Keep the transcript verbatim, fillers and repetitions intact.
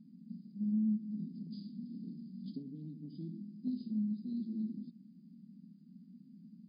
Still ready to proceed? Yes, sir. Please ready to proceed.